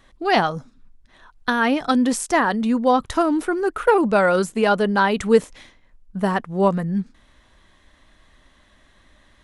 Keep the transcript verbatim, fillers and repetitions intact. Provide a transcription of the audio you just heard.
Well, I understand you walked home from the Crowboroughs the other night with that woman.